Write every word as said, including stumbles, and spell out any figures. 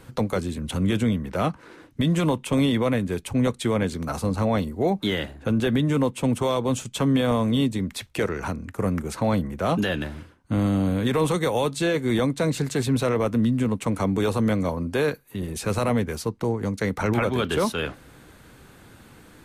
활동까지 지금 전개 중입니다. 민주노총이 이번에 이제 총력 지원에 지금 나선 상황이고 예. 현재 민주노총 조합원 수천 명이 지금 집결을 한 그런 그 상황입니다. 네네. 어, 이런 속에 어제 그 영장실질 심사를 받은 민주노총 간부 여섯 명 가운데 이 세 사람에 대해서 또 영장이 발부가, 발부가 됐죠. 됐어요.